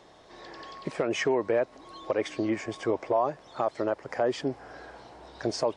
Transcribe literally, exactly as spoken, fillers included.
If you're unsure about what extra nutrients to apply after an application, consult